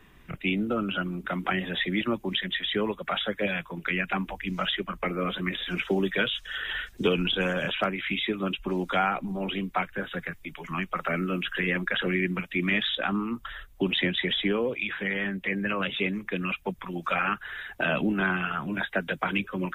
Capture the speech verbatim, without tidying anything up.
partint doncs, amb campanyes de civisme, conscienciació. El que passa que, com que hi ha tan poca inversió per part de les administracions públiques, doncs eh, es fa difícil doncs, provocar molts impactes d'aquest tipus, no? I per tant doncs, creiem que s'hauria d'invertir més en conscienciació i fer entendre a la gent que no es pot provocar eh, una, un estat de pànic com el